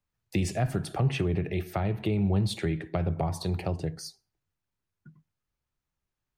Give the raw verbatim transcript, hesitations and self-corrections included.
These efforts punctuated a five-game win streak by the Boston Celtics.